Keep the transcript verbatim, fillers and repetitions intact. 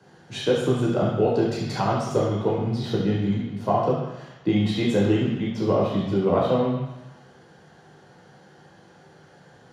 Schwestern sind an Bord der Titan zusammengekommen, um sich von ihrem geliebten Vater, der ihnen stets ein Ring blieb, zu verabschieden. Zur Überraschung